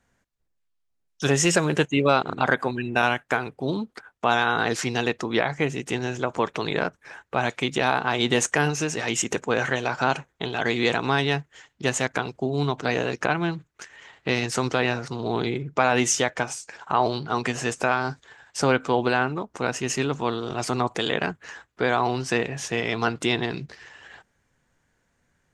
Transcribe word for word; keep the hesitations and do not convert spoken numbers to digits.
Precisamente te iba a recomendar Cancún para el final de tu viaje, si tienes la oportunidad, para que ya ahí descanses, y ahí sí te puedes relajar en la Riviera Maya, ya sea Cancún o Playa del Carmen. Eh, son playas muy paradisíacas aún, aunque se está sobrepoblando, por así decirlo, por la zona hotelera, pero aún se, se mantienen